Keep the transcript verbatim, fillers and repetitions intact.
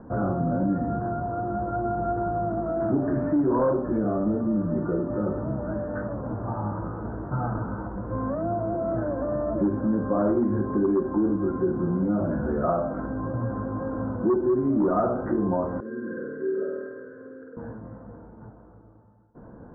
मैंने वो किसी और के आंगन में निकलता जिसने पाई है तेरे कुर्ब से दुनिया हयात, वो तेरी याद के मौसम